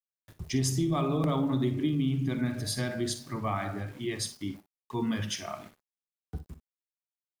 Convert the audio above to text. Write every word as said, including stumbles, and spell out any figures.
Gestiva allora uno dei primi Internet Service Provider, I S P, commerciali.